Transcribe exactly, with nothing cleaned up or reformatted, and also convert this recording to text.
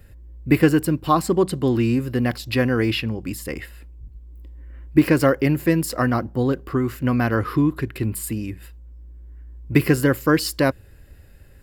Because it's impossible to believe the next generation will be safe. Because our infants are not bulletproof no matter who could conceive. Because their first step